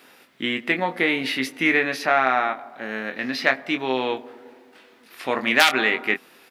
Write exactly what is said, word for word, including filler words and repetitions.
Y tengo que insistir en, esa, eh, en ese activo formidable que